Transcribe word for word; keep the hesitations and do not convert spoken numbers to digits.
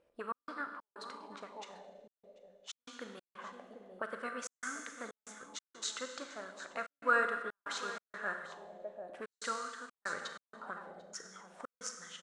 He will not pause to conjecture. She had been made happy by the very sound of the language which stood to her for every word of love she had ever heard. It restored her courage and her confidence in their fullest measure.